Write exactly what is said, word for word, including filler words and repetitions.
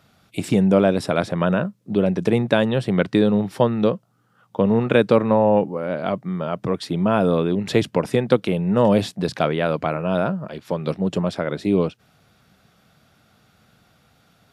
y cien dólares a la semana durante treinta años invertido en un fondo con un retorno eh, aproximado de un seis por ciento, que no es descabellado para nada. Hay fondos mucho más agresivos